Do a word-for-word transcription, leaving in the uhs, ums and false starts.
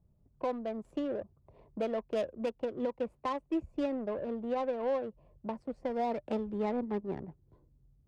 convencido de lo que, de que lo que estás diciendo el día de hoy va a suceder el día de mañana.